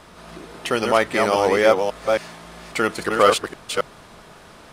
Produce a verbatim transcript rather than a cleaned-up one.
Turn the mic in all the way up. Turn up the compressor.